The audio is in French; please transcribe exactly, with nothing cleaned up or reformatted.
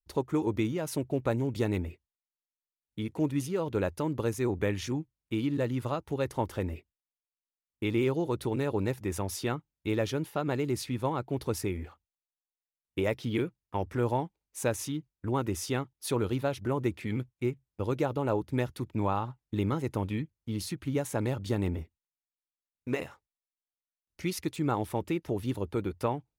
Patroclo obéit à son compagnon bien-aimé. Il conduisit hors de la tente braisée aux belles joues, et il la livra pour être entraînée. Et les héros retournèrent aux nefs des anciens, et la jeune femme allait les suivant à contre-Séhur. Et Akieu, en pleurant, s'assit, loin des siens, sur le rivage blanc d'écume, et, regardant la haute mer toute noire, les mains étendues, il supplia sa mère bien-aimée. « Mère, puisque tu m'as enfanté pour vivre peu de temps,